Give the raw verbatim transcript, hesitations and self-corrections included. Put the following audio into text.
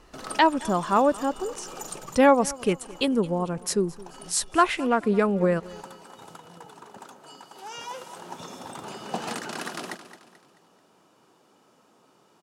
Ever tell how it happened? There was Kit in the water too, splashing like a young whale.